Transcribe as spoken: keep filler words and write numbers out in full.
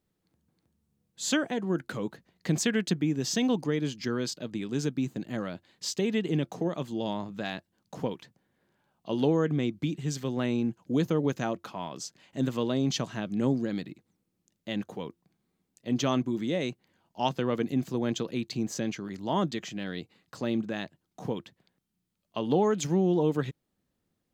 Sir Edward Coke, considered to be the single greatest jurist of the Elizabethan era, stated in a court of law that, quote, "A lord may beat his villein with or without cause, and the villein shall have no remedy," end quote. And John Bouvier, author of an influential eighteenth century law dictionary, claimed that, quote, "A lord's rule over his